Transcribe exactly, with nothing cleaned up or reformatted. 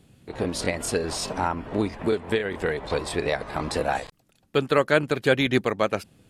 Circumstances, um, we, we're very, very pleased with the outcome today. Bentrokan terjadi di perbatasan